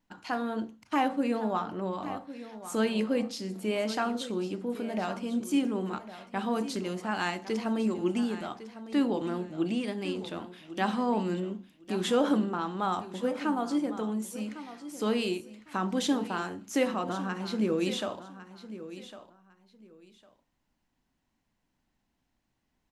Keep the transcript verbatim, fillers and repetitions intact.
他们太会用网络了，所以会直接删除一部分的聊天记录嘛，然后只留下来对他们有利的，对我们无利的那一种。然后我们有时候很忙嘛，不会看到这些东西，所以防不胜防，最好的话还是留一手。